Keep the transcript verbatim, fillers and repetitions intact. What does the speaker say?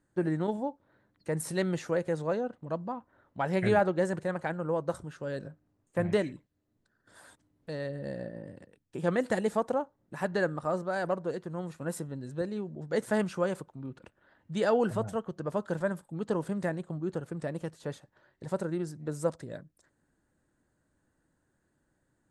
لينوفو. كان سليم شويه كده، صغير مربع. وبعد كده جه حلو. بعده الجهاز اللي بكلمك عنه اللي هو الضخم شويه ده. كان ماشي. ديل. آه... كملت عليه فتره لحد لما خلاص بقى برضه لقيت ان هو مش مناسب بالنسبه لي، وبقيت فاهم شويه في الكمبيوتر. دي اول تمام. فتره كنت بفكر فعلا في الكمبيوتر، وفهمت يعني ايه كمبيوتر، وفهمت يعني ايه كارت شاشه. الفتره دي بز- بالظبط يعني.